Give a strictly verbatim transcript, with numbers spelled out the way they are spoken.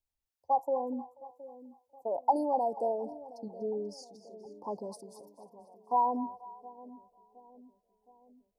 platform for anyone out there to use podcasters dot com.